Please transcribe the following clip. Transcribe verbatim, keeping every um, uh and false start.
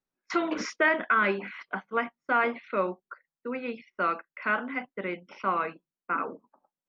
Twngsten, Aifft, Athletau, Ffowc, Ddwyieithog, Carnhedryn, Lloi, Baw.